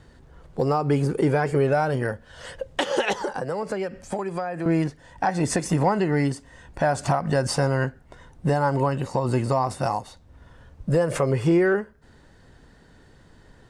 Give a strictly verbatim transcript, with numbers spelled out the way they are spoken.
will now be evacuated out of here. And then once I get forty-five degrees, actually sixty-one degrees past top dead center, then I'm going to close the exhaust valves. Then from here